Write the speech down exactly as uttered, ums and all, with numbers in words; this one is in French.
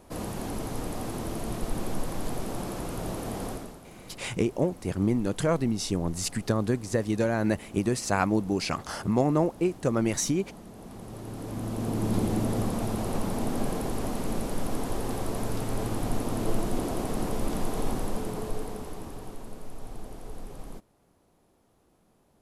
Et on termine notre heure d'émission en discutant de Xavier Dolan et de Sarah Maud Beauchamp. Mon nom est Thomas Mercier.